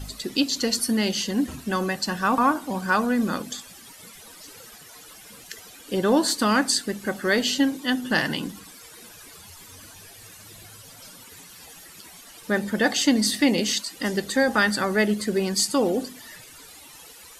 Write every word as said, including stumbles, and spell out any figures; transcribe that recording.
to each destination, no matter how far or how remote. It all starts with preparation and planning. When production is finished and the turbines are ready to be installed,